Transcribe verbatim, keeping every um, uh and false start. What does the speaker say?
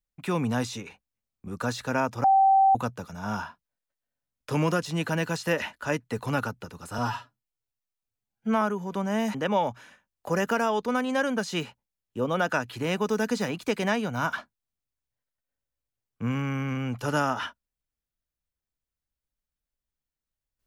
興味ないし、昔からトラ多かったかな。友達に金貸して帰ってこなかったとかさ。なるほどね。でもこれから大人になるんだし、世の中きれい事だけじゃ生きていけないよな。うーん、ただ